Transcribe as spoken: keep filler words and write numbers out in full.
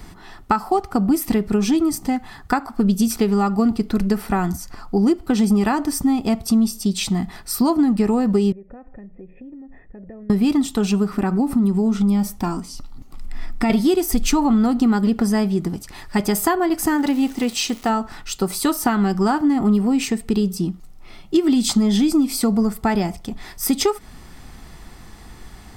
Походка быстрая и пружинистая, как у победителя велогонки Тур де Франс. Улыбка жизнерадостная и оптимистичная, словно у героя боевика в конце фильма, когда он уверен, что живых врагов у него уже не осталось. Карьере Сычева многие могли позавидовать, хотя сам Александр Викторович считал, что все самое главное у него еще впереди. И в личной жизни все было в порядке. Сычев